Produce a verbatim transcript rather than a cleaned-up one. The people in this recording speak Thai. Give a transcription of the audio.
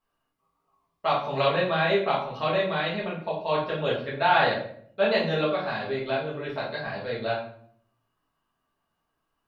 ปรับของเราได้ไหม ปรับของเขาได้ไหม ให้มันพอ พอจะ merge กันได้อะ แล้วเนี่ยเงินเราก็หายไปอีกแล้ว เงินบริษัทก็หายไปอีกแล้ว